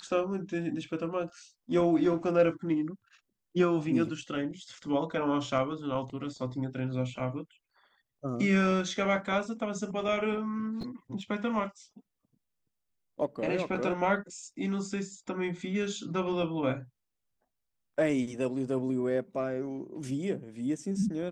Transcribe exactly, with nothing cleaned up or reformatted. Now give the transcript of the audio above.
gostava muito de, de ir para Betamax. E eu, eu, quando era pequenino, eu vinha Diz. dos treinos de futebol, que eram aos sábados, na altura só tinha treinos aos sábados, e Ah, eh, chegava a casa, estava sempre a dar hum, Inspector Max. ok, Era ok. Inspector Max e não sei se também vias W W E. Aí, W W E, pá, eu via, via sim, senhor.